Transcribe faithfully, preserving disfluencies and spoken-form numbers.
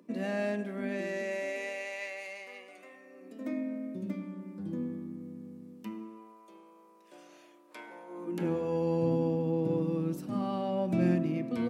and rain. Who knows how many blessings